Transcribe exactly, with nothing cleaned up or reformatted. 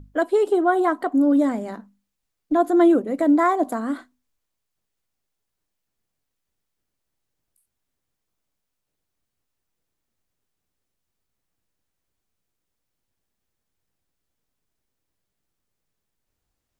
แล้วพี่คิดว่ายักษ์กับงูใหญ่อะเราจะมาอยู่ด้วยกันได้เหรอจ๊ะ